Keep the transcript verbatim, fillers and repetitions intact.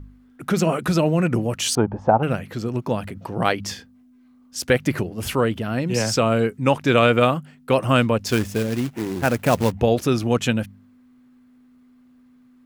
because I because I wanted to watch Super Saturday because it looked like a great spectacle, the three games. Yeah. So knocked it over, got home by two thirty, mm. had a couple of bolters watching a